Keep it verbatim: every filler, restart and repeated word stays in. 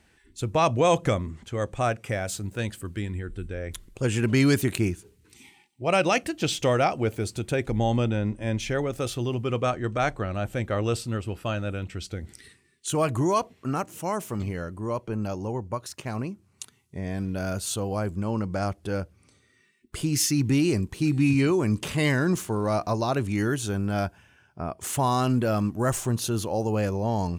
So, Bob, welcome to our podcast, and thanks for being here today. Pleasure to be with you, Keith. What I'd like to just start out with is to take a moment and, and share with us a little bit about your background. I think our listeners will find that interesting. So I grew up not far from here. I grew up in uh, Lower Bucks County, and uh, so I've known about uh, P C B and P B U and Cairn for uh, a lot of years, and uh, uh, fond um, references all the way along.